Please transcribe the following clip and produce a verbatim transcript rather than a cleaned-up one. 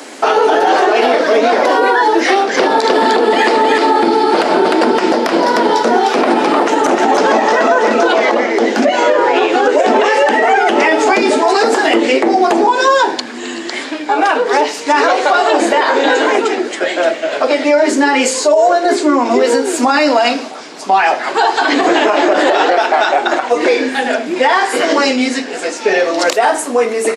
Right here, right here. And freeze, we're listening, people. What's going on? I'm out of breath. Now, how fun was that? Okay, there is not a soul in this room who isn't smiling. Smile. Okay, that's the way music is. I spit everywhere. That's the way music.